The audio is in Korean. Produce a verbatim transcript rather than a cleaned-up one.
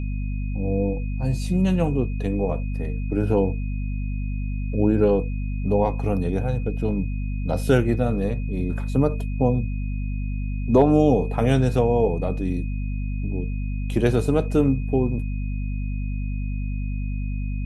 어, 한 십 년 정도 된 것 같아. 그래서 오히려 너가 그런 얘기를 하니까 좀 낯설긴 하네. 이 스마트폰 너무 당연해서 나도 이 뭐 길에서 스마트폰